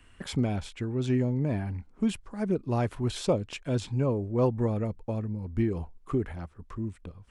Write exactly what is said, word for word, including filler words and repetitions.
Master was a young man whose private life was such as no well-brought-up automobile could have approved of.